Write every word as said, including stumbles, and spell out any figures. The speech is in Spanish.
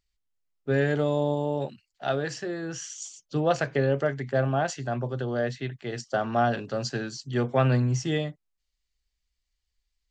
pero a veces tú vas a querer practicar más y tampoco te voy a decir que está mal. Entonces, yo cuando inicié,